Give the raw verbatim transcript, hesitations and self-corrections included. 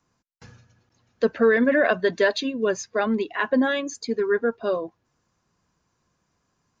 The perimeter of the duchy was from the Apennines to the river Po.